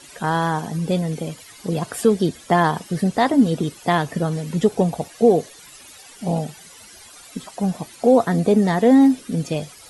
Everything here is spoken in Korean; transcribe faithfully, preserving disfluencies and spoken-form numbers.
안 되는데 뭐 약속이 있다, 무슨 다른 일이 있다 그러면 무조건 걷고 어 무조건 걷고 안 된 날은 이제